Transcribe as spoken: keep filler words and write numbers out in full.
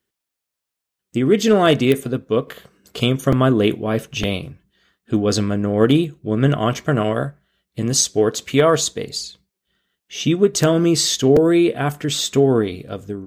The original idea for the book came from my late wife, Jane, who was a minority woman entrepreneur in the sports P R space. She would tell me story after story of the